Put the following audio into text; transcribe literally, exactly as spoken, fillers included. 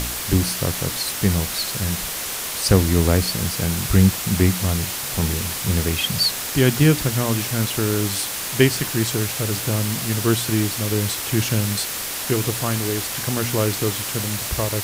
do startups, spin-offs, and sell your license and bring big money from your innovations. The idea of technology transfer is basic research that is done at universities and other institutions to be able to find ways to commercialize those, to turn them into products